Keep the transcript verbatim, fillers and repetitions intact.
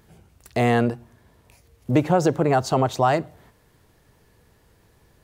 And because they're putting out so much light,